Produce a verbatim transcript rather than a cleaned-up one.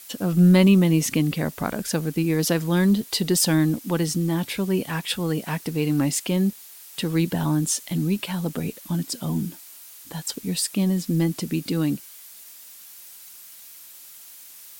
of many, many skincare products over the years, I've learned to discern what is naturally actually activating my skin to rebalance and recalibrate on its own. That's what your skin is meant to be doing.